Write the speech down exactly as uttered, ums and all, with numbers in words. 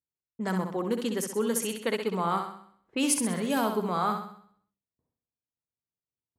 நம்ம பொண்ணுக்கு இந்த ஸ்கூல்ல சீட் கிடைக்குமா? ஃபீஸ் நிறைய ஆகுமா?